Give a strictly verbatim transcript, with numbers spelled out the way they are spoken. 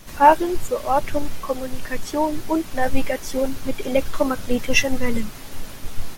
Verfahren zur Ortung, Kommunikation und Navigation mit elektromagnetischen Wellen.